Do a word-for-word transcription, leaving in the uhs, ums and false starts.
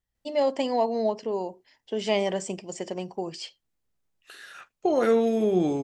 E meu, tem algum outro outro gênero, assim, que você também curte? Pô, eu